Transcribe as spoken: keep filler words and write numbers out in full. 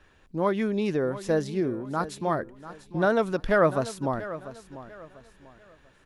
Nor you neither, says you, not smart. None of the pair of us smart.